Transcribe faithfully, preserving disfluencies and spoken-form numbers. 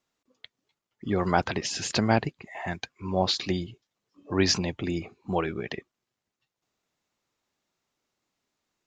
Your method is systematic and mostly reasonably motivated.